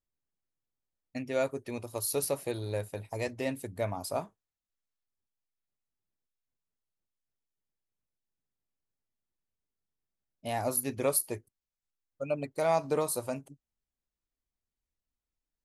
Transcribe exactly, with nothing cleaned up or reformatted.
انت بقى كنت متخصصة في ال- في الحاجات دي في الجامعة صح؟ يعني قصدي دراستك. كنا بنتكلم على الدراسة فانت.